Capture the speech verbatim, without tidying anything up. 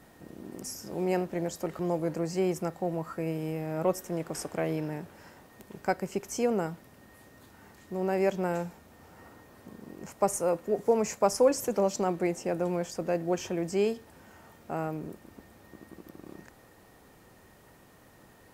У меня, например, столько много друзей, знакомых и родственников с Украины. Как эффективно? Ну, наверное, в пос... помощь в посольстве должна быть. Я думаю, что дать больше людей.